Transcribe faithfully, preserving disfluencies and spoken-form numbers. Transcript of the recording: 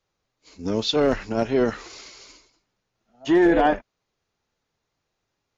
No, sir, not here. Jude, I